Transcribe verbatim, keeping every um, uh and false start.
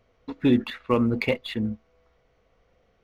food from the kitchen.